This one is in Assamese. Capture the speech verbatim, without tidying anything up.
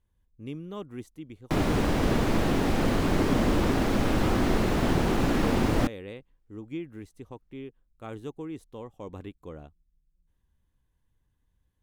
নিম্ন দৃষ্টি বিশেষজ্ঞৰে ৰোগীৰ দৃষ্টিশক্তিৰ কাৰ্যকৰী স্তৰ সৰ্বাধিক কৰা।